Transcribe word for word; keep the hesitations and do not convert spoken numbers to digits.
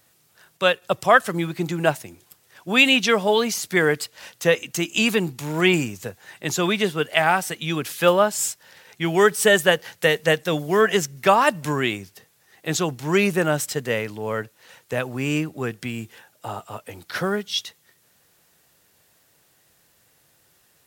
But apart from you, we can do nothing. We need your Holy Spirit to, to even breathe. And so we just would ask that you would fill us. Your word says that, that, that the word is God-breathed. And so breathe in us today, Lord, that we would be uh, uh, encouraged,